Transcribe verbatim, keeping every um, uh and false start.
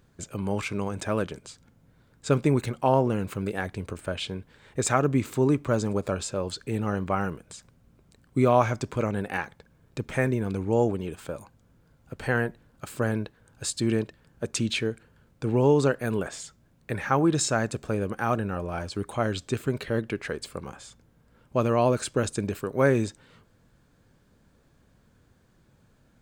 emotional intelligence. Something we can all learn from the acting profession is how to be fully present with ourselves in our environments. We all have to put on an act, depending on the role we need to fill. A parent, a friend, a student, a teacher, the roles are endless, and how we decide to play them out in our lives requires different character traits from us. While they're all expressed in different ways,